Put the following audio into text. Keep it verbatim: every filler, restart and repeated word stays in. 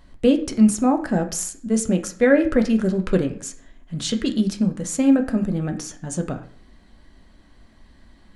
Baked in small cups, this makes very pretty little puddings and should be eaten with the same accompaniments as above.